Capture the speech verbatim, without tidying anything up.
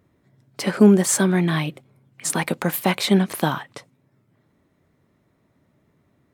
to whom the summer night is like a perfection of thought.